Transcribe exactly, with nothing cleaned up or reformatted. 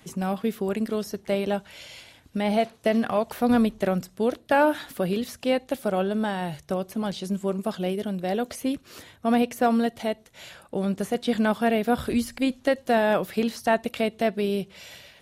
Nach wie vor in grossen Teilen. Man hat dann angefangen mit Transporten von Hilfsgütern, vor allem äh, damals war es eine Form von Kleider und Velo gewesen, die man gesammelt hat. Und das hat sich nachher einfach ausgeweitet äh, auf Hilfstätigkeiten bei